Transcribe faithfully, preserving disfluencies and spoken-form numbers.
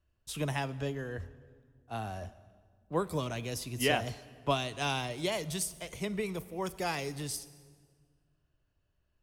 was going to have a bigger uh, workload, I guess you could yeah. say. But, uh, yeah, just him being the fourth guy, it just